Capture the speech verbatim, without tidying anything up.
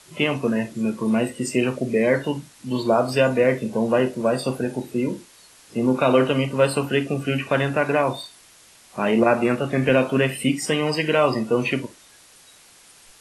tempo, né? Por mais que seja coberto, dos lados é aberto, então vai, tu vai sofrer com frio. E no calor também tu vai sofrer com frio de quarenta graus. Aí lá dentro a temperatura é fixa em onze graus, então tipo,